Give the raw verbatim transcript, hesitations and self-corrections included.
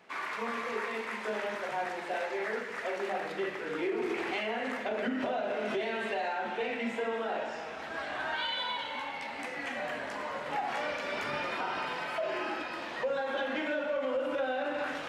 Thank you so much for having us out here. And we have a gift for you and a group of jam staff. Thank you so much.